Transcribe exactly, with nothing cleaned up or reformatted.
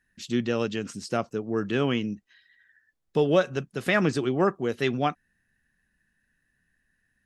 due diligence and stuff that we're doing. But what the, the families that we work with, they want